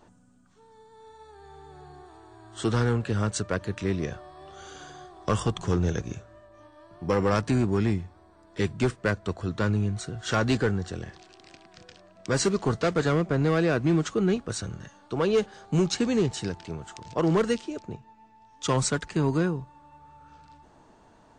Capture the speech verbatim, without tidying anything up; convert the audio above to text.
सुधा ने उनके हाथ से पैकेट ले लिया और खुद खोलने लगी। बड़बड़ाती हुई बोली, एक गिफ्ट पैक तो खुलता नहीं इनसे, शादी करने चले। वैसे भी कुर्ता पजामा पहनने वाले आदमी मुझको नहीं पसंद है, तुम्हारी ये मूछें भी नहीं अच्छी लगती मुझको। और उम्र देखिए अपनी, चौसठ के हो गए हो।